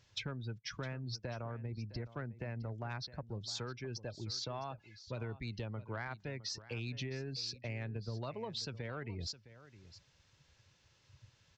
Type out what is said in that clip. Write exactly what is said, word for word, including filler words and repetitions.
terms of trends that are maybe different than the last couple of surges that we saw, whether it be demographics, ages, and the level of severity?